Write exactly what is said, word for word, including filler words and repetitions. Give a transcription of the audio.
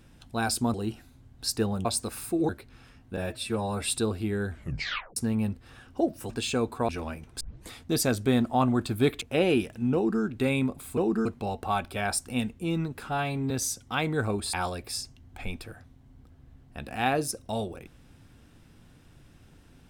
last monthly, still in across the fork, that y'all are still here listening, and hopefully the show cross joins. This has been Onward to Victory, a Notre Dame football podcast, and in kindness, I'm your host, Alex Painter. And as always,